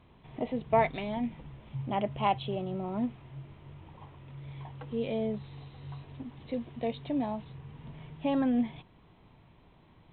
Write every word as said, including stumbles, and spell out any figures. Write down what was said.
This is Bartman, not Apache anymore. He is, two, there's two males. Him and